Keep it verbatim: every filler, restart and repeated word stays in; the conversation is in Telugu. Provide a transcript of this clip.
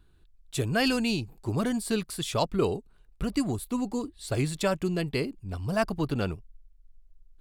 చెన్నైలోని కుమరన్ సిల్క్స్ షాప్లో ప్రతి వస్తువుకు సైజు చార్ట్ ఉందంటే నమ్మలేకపోతున్నాను.